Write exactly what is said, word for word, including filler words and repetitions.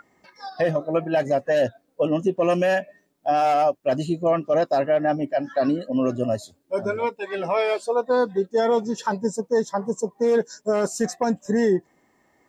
সেই সকলোবিলাক যাতে উন্নতি পলমে প্ৰাদেশিকৰণ কৰে তাৰ কাৰণে আমি কাণ টানি অনুৰোধ জনাইছোঁ। ধন্যবাদ থাকিল। হয়, আচলতে বি টি আৰৰ যি শান্তি চুক্তি, শান্তি চুক্তিৰ ছিক্স পইণ্ট থ্ৰী